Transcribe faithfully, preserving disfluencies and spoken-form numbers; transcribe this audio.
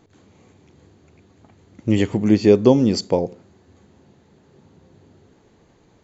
я куплю тебе дом не спал